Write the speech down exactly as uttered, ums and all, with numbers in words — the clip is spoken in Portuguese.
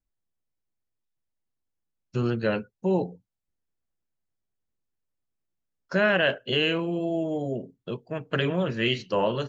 Tô ligado. Pô, cara, eu eu comprei uma vez dólar